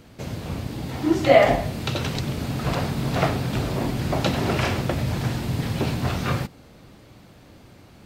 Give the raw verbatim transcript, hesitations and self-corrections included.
Who's there?